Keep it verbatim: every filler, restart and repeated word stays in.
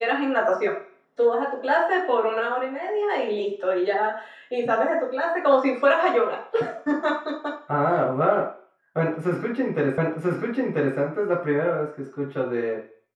en natación. Tú vas a tu clase por una hora y media y listo, y ya, y sales de tu clase como si fueras a yoga. Ah, va. Bueno, se escucha interesante, se escucha interesante, es la primera vez que escucho de